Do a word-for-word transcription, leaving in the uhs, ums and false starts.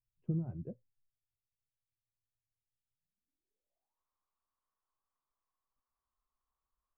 저는 안 돼?